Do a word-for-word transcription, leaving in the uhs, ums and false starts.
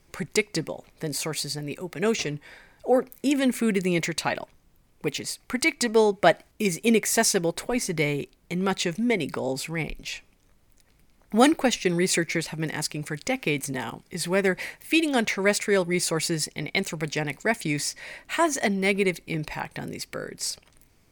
predictable than sources in the open ocean, or even food in the intertidal, which is predictable but is inaccessible twice a day in much of many gulls' range. One question researchers have been asking for decades now is whether feeding on terrestrial resources and anthropogenic refuse has a negative impact on these birds.